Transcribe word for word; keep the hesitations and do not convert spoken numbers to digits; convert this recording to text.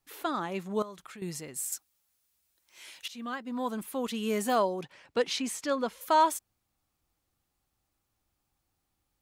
five world cruises. She might be more than forty years old, but she's still the fastest